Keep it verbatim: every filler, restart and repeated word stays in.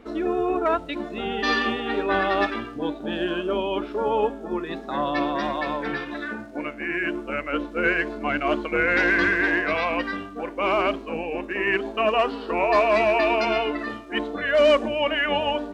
Exila, los figlios schufulis aus. Un vitem estec mainas leias, urbar so virsta las schaus, vis priagunius